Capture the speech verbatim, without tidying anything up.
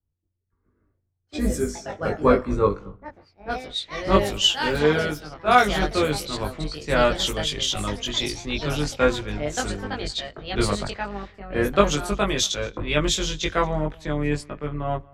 Jesus, tak po epizodach. No cóż, no cóż e, tak, że to jest nowa funkcja, trzeba się jeszcze nauczyć z niej korzystać, więc dobrze, co tam jeszcze? Ja myślę, że ciekawą opcją jest... Dobrze, co tam jeszcze? Ja myślę, że ciekawą opcją jest na pewno